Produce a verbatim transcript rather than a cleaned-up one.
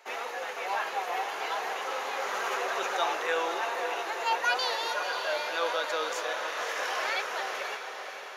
উত্তম ঢেউ নৌকা চলছে।